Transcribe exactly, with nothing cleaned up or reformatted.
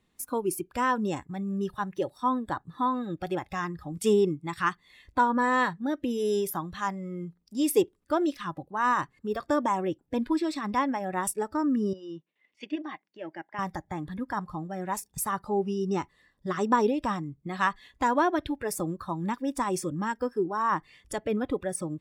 โควิด สิบเก้า เนี่ยมันมีความเกี่ยวข้องกับห้องปฏิบัติการของจีนนะคะต่อมาเมื่อปีสองพันยี่สิบก็มีข่าวบอกว่ามีดรแบริกเป็นผู้เชี่ยวชาญด้านไวรัสแล้วก็มีสิทธิบัตรเกี่ยวกับการตัดแต่งพันธุกรรมของไวรัสซาร์โควีเนี่ยหลายใบด้วยกันนะคะแต่ว่าวัตถุประสงค์ของนักวิจัยส่วนมากก็คือว่าจะเป็นวัตถุประสงค์